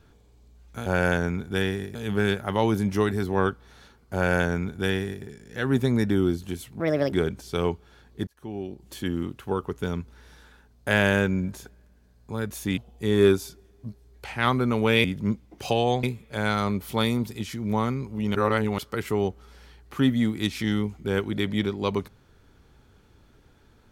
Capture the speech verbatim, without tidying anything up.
and they I've always enjoyed his work, and they everything they do is just really really good. So it's cool to to work with them. And let's see, is Pounding Away Paul and Flames issue one. We brought out a special preview issue that we debuted at Lubbock